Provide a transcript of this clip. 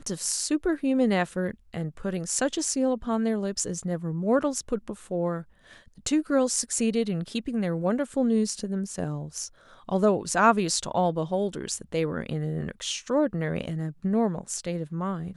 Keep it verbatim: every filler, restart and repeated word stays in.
of superhuman effort, and putting such a seal upon their lips as never mortals put before, the two girls succeeded in keeping their wonderful news to themselves, although it was obvious to all beholders that they were in an extraordinary and abnormal state of mind.